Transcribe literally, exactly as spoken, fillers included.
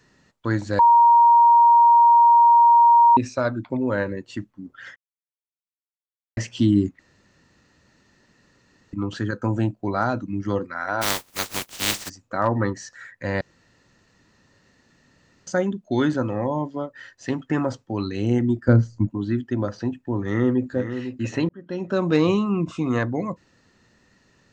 Pois é, e sabe como é, né? Tipo, parece que não seja tão vinculado no jornal, nas notícias e tal, mas saindo coisa nova, sempre tem umas polêmicas, inclusive tem bastante polêmica, e sempre tem também, enfim, é bom